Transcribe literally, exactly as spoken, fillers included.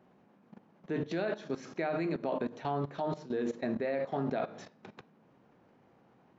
The judge was scowling about the town councillors and their conduct.